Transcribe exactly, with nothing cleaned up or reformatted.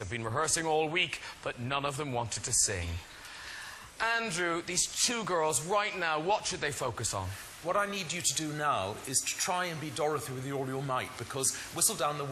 They've been rehearsing all week, but none of them wanted to sing. Andrew, these two girls right now, what should they focus on? What I need you to do now is to try and be Dorothy with all your might, because Whistle Down the